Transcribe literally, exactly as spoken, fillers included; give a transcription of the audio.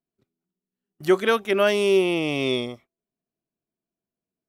Yo creo que no hay...